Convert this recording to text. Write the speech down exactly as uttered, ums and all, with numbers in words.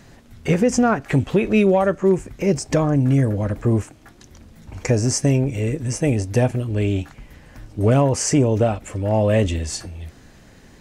If it's not completely waterproof, it's darn near waterproof, because this thing is, this thing is definitely well sealed up from all edges.